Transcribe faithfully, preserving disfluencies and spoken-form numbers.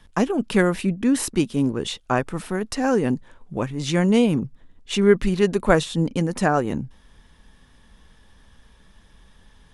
I don't care if you do speak English. I prefer Italian. What is your name? She repeated the question in Italian.